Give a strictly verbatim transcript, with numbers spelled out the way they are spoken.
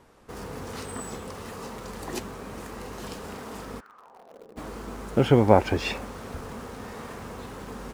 Proszę popatrzeć.